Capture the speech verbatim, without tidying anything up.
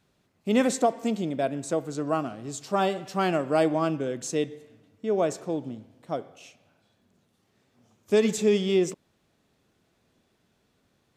He never stopped thinking about himself as a runner. His tra- trainer, Ray Weinberg, said, "He always called me Coach." thirty-two years